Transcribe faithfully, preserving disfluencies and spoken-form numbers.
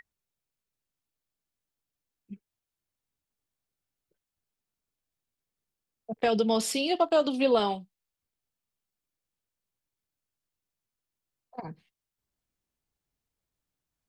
Papel do mocinho ou papel do vilão? Ah,